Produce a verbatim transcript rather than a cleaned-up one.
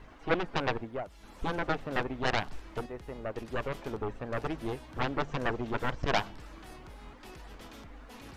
Si él está enladrillado, ¿quién lo desenladrillará? El desenladrillador que lo desenladrille, buen desenladrillador será.